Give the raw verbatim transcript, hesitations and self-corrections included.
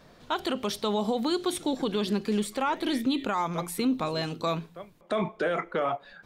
Автор поштового випуску – художник-ілюстратор з Дніпра Максим Паленко. Там терка,